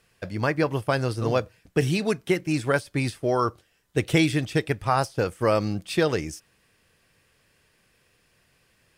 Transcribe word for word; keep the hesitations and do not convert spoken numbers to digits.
You might be able to find those in the web. But he would get these recipes for the Cajun chicken pasta from Chili's.